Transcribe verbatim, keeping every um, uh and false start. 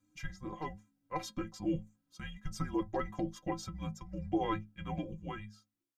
she's that have aspects of. So you could say like Bangkok's quite similar to Mumbai in a lot of ways.